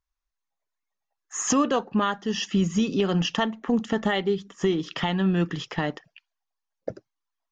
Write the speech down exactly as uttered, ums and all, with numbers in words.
So dogmatisch, wie sie Ihren Standpunkt verteidigt, sehe ich keine Möglichkeit.